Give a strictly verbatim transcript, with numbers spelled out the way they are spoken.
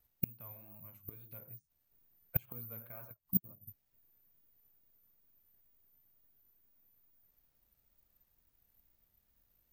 Então, as coisas da, as coisas da casa.